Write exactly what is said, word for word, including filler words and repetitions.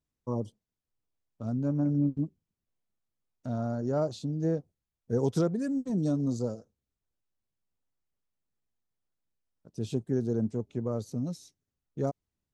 Var. Ben de memnunum. Ee, ya şimdi e, oturabilir miyim yanınıza? Teşekkür ederim. Çok kibarsınız. Ya